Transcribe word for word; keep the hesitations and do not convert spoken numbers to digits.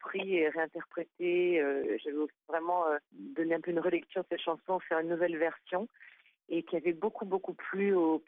repris et réinterprété. Euh, j'avais vraiment euh, donné un peu une relecture de cette chanson, faire une nouvelle version, et qui avait beaucoup, beaucoup plu au